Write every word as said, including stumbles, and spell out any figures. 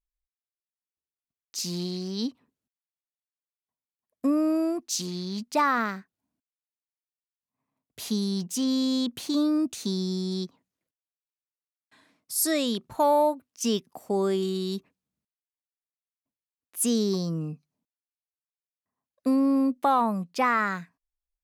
吉，嗯吉炸，否字偏题，水泡一开，进，嗯放炸。